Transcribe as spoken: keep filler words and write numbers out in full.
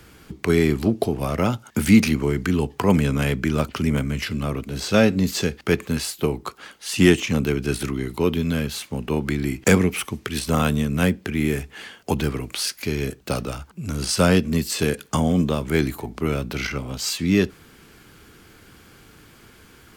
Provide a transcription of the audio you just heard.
Poje Vukovara vidljivo je bilo, promjena je bila klime međunarodne zajednice. petnaestog siječnja devedeset druge godine smo dobili europsko priznanje najprije od Europske tada zajednice, a onda velikog broja država svijeta.